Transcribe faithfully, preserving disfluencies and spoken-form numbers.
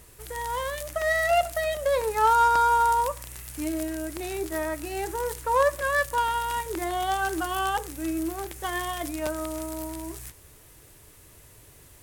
Thanks, India. You need to give us course not find down by Greenwood side, yo.